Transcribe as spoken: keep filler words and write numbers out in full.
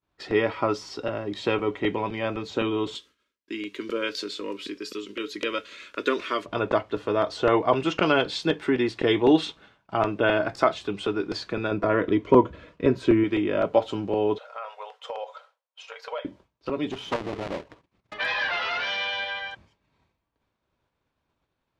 here has a servo cable on the end, and so does the converter, so obviously this doesn't go together. I don't have an adapter for that, so I'm just going to snip through these cables and uh, attach them so that this can then directly plug into the uh, bottom board, and we'll talk straight away. So let me just solder that up.